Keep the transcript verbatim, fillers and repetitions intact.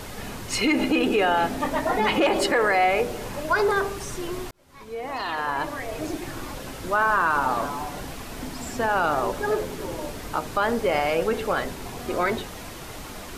to the uh, manta ray. Why not see? Yeah. Wow. So, a fun day. Which one? The orange?